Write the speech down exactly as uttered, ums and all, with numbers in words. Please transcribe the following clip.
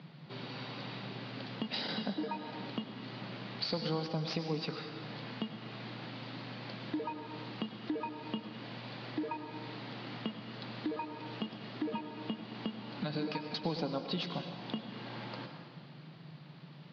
Сколько же у вас там всего этих? На все-таки спустя одну птичку.